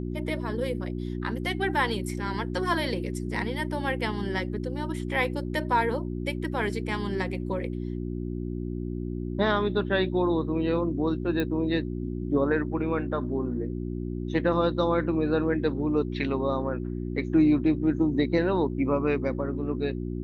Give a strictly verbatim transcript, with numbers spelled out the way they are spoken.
খেতে ভালোই হয়। আমি তো একবার বানিয়েছিলাম, আমার তো ভালোই লেগেছে, জানি না তোমার কেমন লাগবে। তুমি অবশ্য ট্রাই করতে পারো, দেখতে পারো যে কেমন লাগে করে। হ্যাঁ, আমি তো ট্রাই করবো। তুমি যেমন বলছো যে তুমি যে জলের পরিমাণটা বললে, সেটা হয়তো আমার একটু মেজারমেন্টে ভুল হচ্ছিল, বা আমার একটু ইউটিউব ইউটিউব দেখে নেবো কিভাবে ব্যাপারগুলোকে